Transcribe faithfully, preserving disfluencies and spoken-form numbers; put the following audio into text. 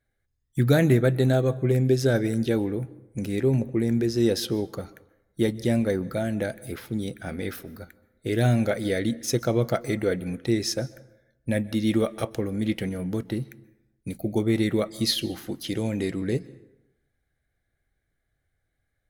Uganda ebadde n'abakulembeze ab'enjawulo ng'era omukulembeze eyasooka yajja nga Uganda efunye ameefuga era nga yali Ssekabaka Edward Muteesa n'addirirwa Apollo Milton Obote ne kugobererwa Yusufu Kironde Lule